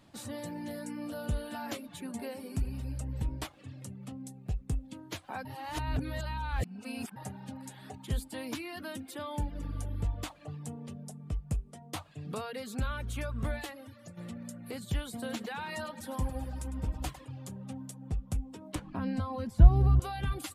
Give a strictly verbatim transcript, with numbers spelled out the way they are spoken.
In the light you gave, I had me like me just to hear the tone, but it's not your breath, it's just a dial tone. I know it's over, but I'm